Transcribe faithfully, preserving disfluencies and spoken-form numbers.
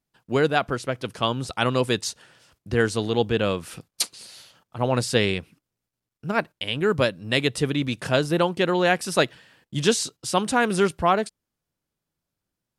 where that perspective comes, I don't know if it's there's a little bit of, I don't want to say not anger, but negativity because they don't get early access. Like you just, sometimes there's products